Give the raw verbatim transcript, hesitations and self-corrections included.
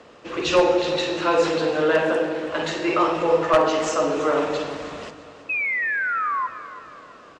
which opened in two thousand eleven, and to the ongoing projects on the ground.